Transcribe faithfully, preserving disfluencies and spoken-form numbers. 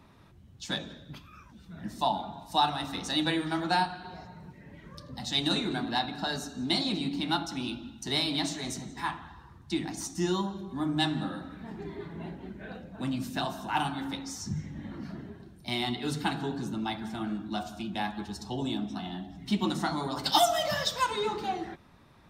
trip and fall, flat on my face. Anybody remember that? Actually, I know you remember that because many of you came up to me today and yesterday and said, Pat, dude, I still remember when you fell flat on your face. And it was kind of cool because the microphone left feedback, which was totally unplanned. People in the front row were like, oh my gosh, Pat, are you okay?